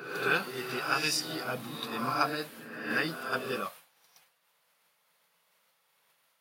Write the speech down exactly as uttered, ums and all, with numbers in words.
L'auteur était Areski Aboud et Mohamed Naït Abdellah.